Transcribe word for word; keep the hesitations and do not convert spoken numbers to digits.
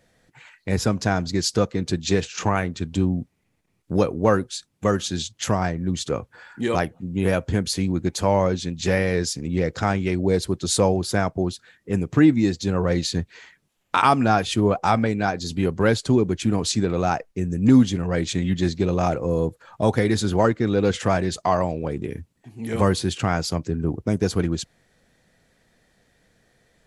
and sometimes get stuck into just trying to do what works versus trying new stuff. Yep. Like you have Pimp C with guitars and jazz, and you had Kanye West with the soul samples in the previous generation. I'm not sure. I may not just be abreast to it, but you don't see that a lot in the new generation. You just get a lot of, okay, this is working. Let us try this our own way then, yep. versus trying something new. I think that's what he was.